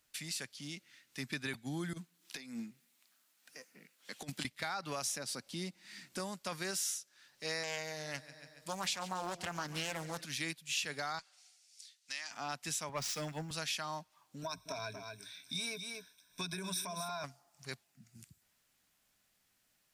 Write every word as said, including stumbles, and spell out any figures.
difícil aqui, tem pedregulho, tem, é, é complicado o acesso aqui. Então, talvez é, vamos achar uma outra maneira, um outro jeito de chegar, né, a ter salvação. Vamos achar um atalho. E poderíamos falar...